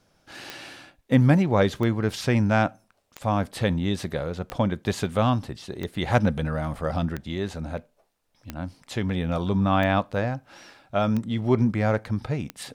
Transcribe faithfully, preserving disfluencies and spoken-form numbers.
In many ways, we would have seen that five, ten years ago as a point of disadvantage. That if you hadn't have been around for a hundred years and had, you know, two million alumni out there, um, you wouldn't be able to compete.